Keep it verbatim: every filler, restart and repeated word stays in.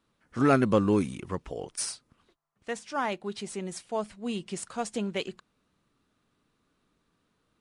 Rulani Baloyi reports. The strike, which is in its fourth week, is costing the